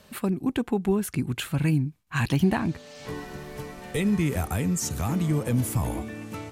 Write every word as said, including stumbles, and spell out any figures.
von Ute Poburski und Schwerin. Herzlichen Dank. N D R eins Radio M V